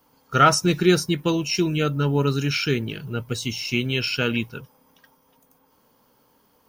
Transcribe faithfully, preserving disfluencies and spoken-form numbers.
Красный Крест не получил ни одного разрешения на посещение Шалита.